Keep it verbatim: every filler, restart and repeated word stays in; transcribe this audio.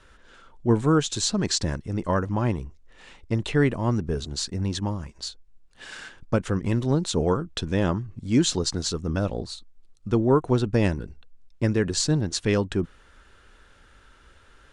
were versed to some extent in the art of mining, and carried on the business in these mines. But from indolence or, to them, uselessness of the metals, the work was abandoned, and their descendants failed to